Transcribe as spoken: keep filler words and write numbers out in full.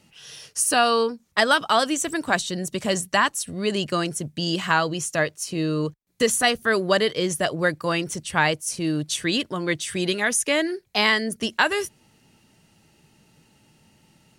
So I love all of these different questions because that's really going to be how we start to decipher what it is that we're going to try to treat when we're treating our skin. And the other